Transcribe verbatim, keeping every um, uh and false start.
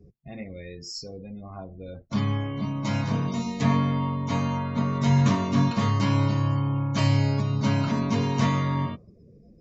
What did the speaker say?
Anyways, so then you'll have the